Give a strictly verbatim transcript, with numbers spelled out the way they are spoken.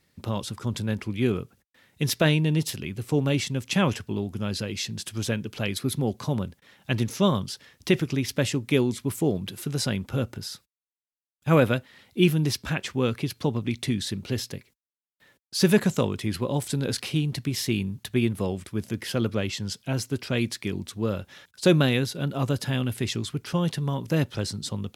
in parts of continental Europe. In Spain and Italy, the formation of charitable organisations to present the plays was more common, and in France, typically special guilds were formed for the same purpose. However, even this patchwork is probably too simplistic. Civic authorities were often as keen to be seen to be involved with the celebrations as the trades guilds were, so mayors and other town officials would try to mark their presence on the